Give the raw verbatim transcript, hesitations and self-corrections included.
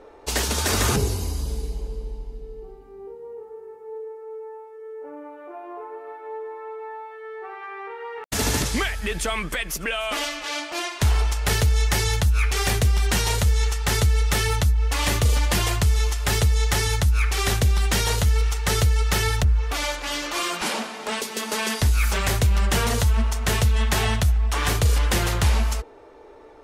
Make the trumpets blow.